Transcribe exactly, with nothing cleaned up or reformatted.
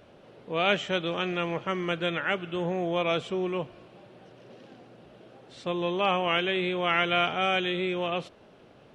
وأشهد أن محمدًا عبده ورسوله صلى الله عليه وعلى آله وأصحابه